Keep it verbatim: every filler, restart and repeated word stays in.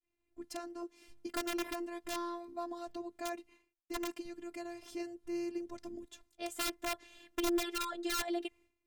escuchando. Y con Alejandra acá vamos a tocar temas que yo creo que a la gente le importa mucho. Exacto. Primero yo le quiero